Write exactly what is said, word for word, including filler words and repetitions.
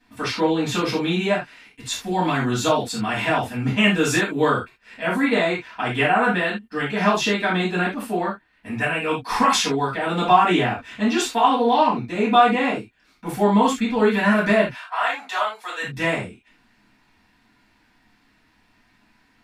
For scrolling social media, it's for my results and my health, and man, does it work. Every day, I get out of bed, drink a health shake I made the night before, and then I go crush a workout in the Body app, and just follow along day by day. Before most people are even out of bed, I'm done for the day.